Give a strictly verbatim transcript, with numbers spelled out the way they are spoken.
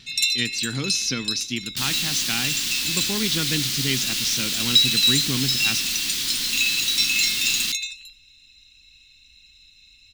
It's your host, Sober Steve, the podcast guy. And before we jump into today's episode, I want to take a brief moment to ask...